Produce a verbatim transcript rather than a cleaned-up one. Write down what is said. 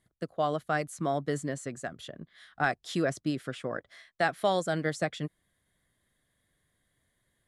the Qualified Small Business Exemption, uh, Q S B for short. That falls under Section